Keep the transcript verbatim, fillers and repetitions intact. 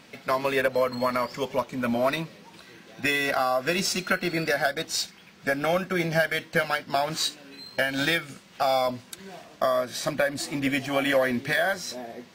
normally at about one or two o'clock in the morning. They are very secretive in their habits. They're known to inhabit termite mounds and live um, uh, sometimes individually or in pairs.